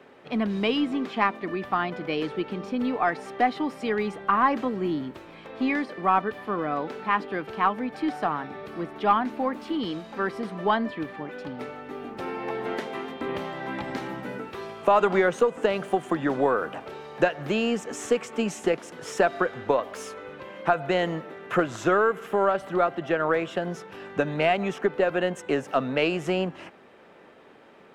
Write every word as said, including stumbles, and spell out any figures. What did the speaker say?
An amazing chapter we find today as we continue our special series, I Believe. Here's Robert Furrow, pastor of Calvary Tucson, with John fourteen, verses one through fourteen. Father, we are so thankful for your word, that these sixty-six separate books have been preserved for us throughout the generations. The manuscript evidence is amazing.